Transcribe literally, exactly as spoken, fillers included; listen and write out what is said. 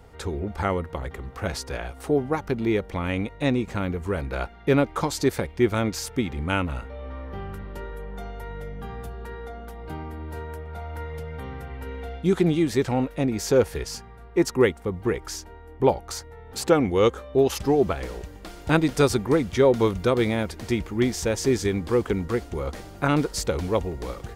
tool powered by compressed air for rapidly applying any kind of render in a cost-effective and speedy manner. You can use it on any surface. It's great for bricks, blocks, stonework or straw bale. And it does a great job of dubbing out deep recesses in broken brickwork and stone rubble work.